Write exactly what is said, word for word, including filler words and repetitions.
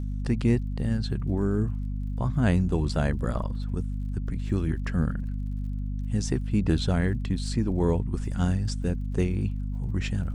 to get, as it were, behind those eyebrows with the peculiar turn, as if he desired to see the world with the eyes that they overshadow.